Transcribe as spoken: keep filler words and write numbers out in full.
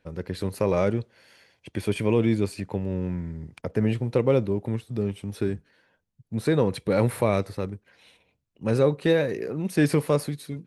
da questão do salário, as pessoas te valorizam, assim, como um, até mesmo como trabalhador, como estudante, não sei. Não sei não, tipo, é um fato, sabe? Mas é algo que é, eu não sei se eu faço isso